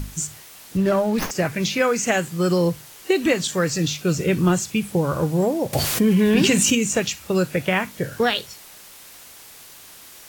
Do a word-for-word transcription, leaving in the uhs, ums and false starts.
know stuff. And she always has little tidbits for us, and she goes, it must be for a role, mm-hmm. because he's such a prolific actor. Right.